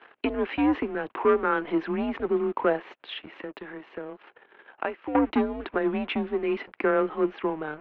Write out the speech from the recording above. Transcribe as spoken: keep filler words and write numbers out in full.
In refusing that poor man his reasonable request, she said to herself, I foredoomed my rejuvenated girlhood's romance.